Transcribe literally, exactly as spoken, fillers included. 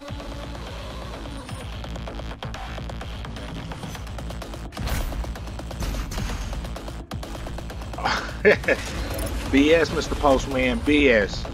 B S, Mister Postman, B S.